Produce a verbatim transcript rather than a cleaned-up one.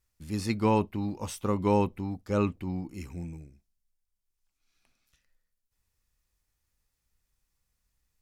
Vizigótů, Ostrogótů, Keltů i Hunů.